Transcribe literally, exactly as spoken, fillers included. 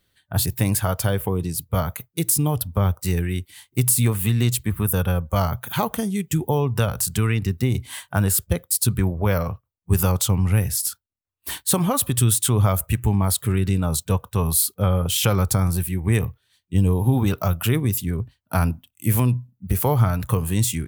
and she thinks her typhoid is back. It's not back, dearie. It's your village people that are back. How can you do all that during the day and expect to be well without some rest? Some hospitals too have people masquerading as doctors, uh, charlatans, if you will, you know, who will agree with you and even beforehand convince you